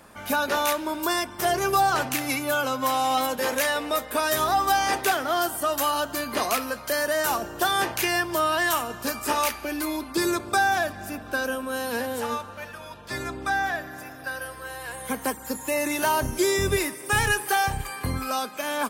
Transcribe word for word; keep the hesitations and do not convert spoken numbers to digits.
क्या काम में करवा दी अड़वाद रे मखाया वे घना स्वाद गाल तेरे हाथा के माया हाथ छाप लू दिल पे चितर में दिल पे चितर में खटक तेरी लागी भी तेरे से के